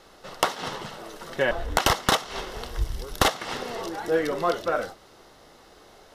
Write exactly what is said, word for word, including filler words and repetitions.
Okay. There you go, much better.